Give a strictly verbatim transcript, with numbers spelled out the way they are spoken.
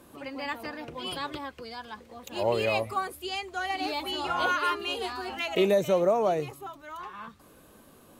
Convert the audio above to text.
Aprender a ser responsables, a cuidar las cosas. Y mire, con cien dólares fui yo a México y regresé. Y le sobró, güey. Y le sobró.